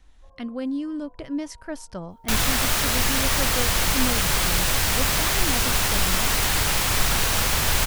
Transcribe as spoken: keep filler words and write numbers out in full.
And when you looked at Miss Crystal and she was too busy with her books to notice you, was that another signal?